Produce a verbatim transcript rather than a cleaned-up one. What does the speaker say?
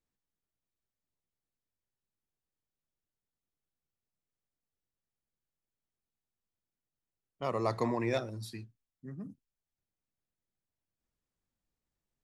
Claro, la comunidad en sí. Ujú.